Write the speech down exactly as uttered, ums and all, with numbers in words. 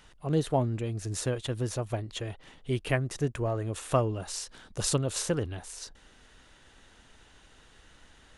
On his wanderings in search of his adventure, he came to the dwelling of Pholus, the son of Silenus.